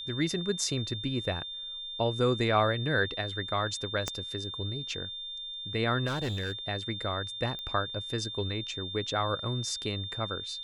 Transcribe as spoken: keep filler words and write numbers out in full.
The reason would seem to be that, although they are inert as regards the rest of physical nature, they are not inert as regards that part of physical nature which our own skin covers.